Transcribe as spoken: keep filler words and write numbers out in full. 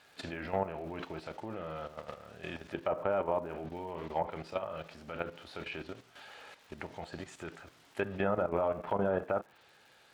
si les gens, les robots, ils trouvaient ça cool, euh, ils n'étaient pas prêts à avoir des robots euh, grands comme ça, euh, qui se baladent tout seuls chez eux. Et donc on s'est dit que c'était peut-être bien d'avoir une première étape